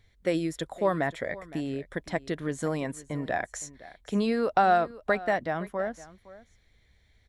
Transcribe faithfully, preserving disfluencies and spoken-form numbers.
They used a core metric, the Protected Resilience Index. Can you uh, break that down for us?